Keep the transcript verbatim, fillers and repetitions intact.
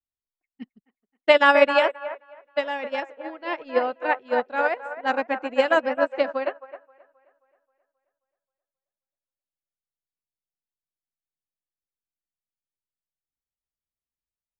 ¿Te la verías te la verías una y otra y otra vez? ¿La repetirías las veces que fuera?